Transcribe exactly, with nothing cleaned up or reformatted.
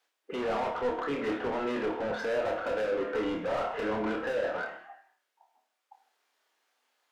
Il a entrepris des tournées de concerts à travers les Pays-Bas et l'Angleterre.